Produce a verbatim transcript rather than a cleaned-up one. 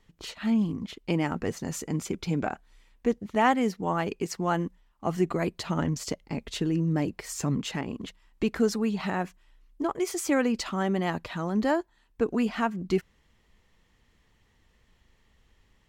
change in our business in September. But that is why it's one of the great times to actually make some change, because we have not necessarily time in our calendar, but we have different